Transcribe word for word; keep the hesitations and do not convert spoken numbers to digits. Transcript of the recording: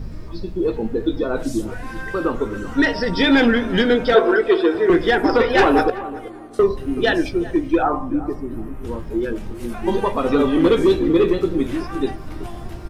Puisque tout est complet, que Dieu a la vie de moi. Pourquoi donc venir? Mais c'est Dieu même lui-même qui a voulu que Jésus revienne. Parce qu'il y a il y a des choses que Dieu a voulu que Jésus revienne. Pourquoi par exemple, j'aimerais bien que tu me dises